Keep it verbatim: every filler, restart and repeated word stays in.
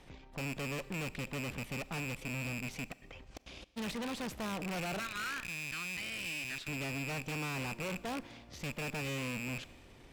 con todo lo que puede ofrecer al vecino del visitante. Nos iremos hasta Guadarrama, donde la solidaridad llama a la puerta. Se trata de buscar